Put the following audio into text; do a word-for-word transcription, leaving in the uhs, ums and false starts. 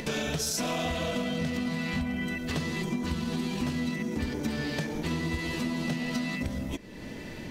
The sun.